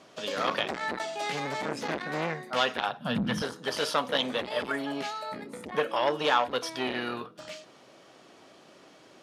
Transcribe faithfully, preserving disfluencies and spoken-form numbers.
of the year. Okay. I like that. I mean, this is this is something that every that all the outlets do.